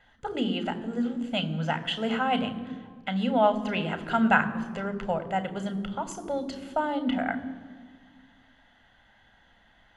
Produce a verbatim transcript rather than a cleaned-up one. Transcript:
believe that the little thing was actually hiding, and you all three have come back with the report that it was impossible to find her.